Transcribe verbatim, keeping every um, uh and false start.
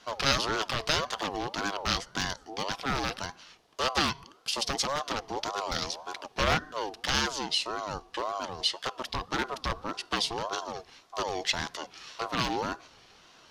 Adesso è importante per nutrire le parte della cronaca, date sostanzialmente la punta dell'iceberg, però i casi sono numerosi che purtroppo, purtroppo spesso vengono denunciati. Avremo